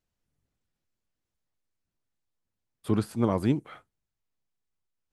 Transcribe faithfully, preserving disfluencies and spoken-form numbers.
سور الصين العظيم.